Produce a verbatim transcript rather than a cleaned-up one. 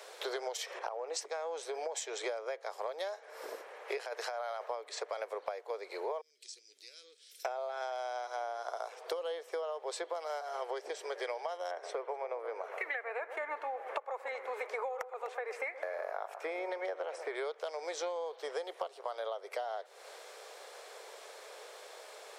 του δημόσιου. Αγωνίστηκα ως δημόσιος για δέκα χρόνια. Είχα τη χαρά να πάω και σε πανευρωπαϊκό δικηγόρο και σε μουντιάλ. Αλλά τώρα ήρθε η ώρα, όπως είπα, να βοηθήσουμε την ομάδα στο επόμενο βήμα. Τι βλέπετε, ποιο είναι το, το προφίλ του δικηγόρου ποδοσφαιριστή? Ε, αυτή είναι μια δραστηριότητα, νομίζω ότι δεν υπάρχει πανελλαδικά